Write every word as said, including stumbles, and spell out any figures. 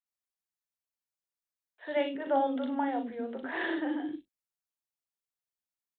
Sürekli dondurma yapıyorduk.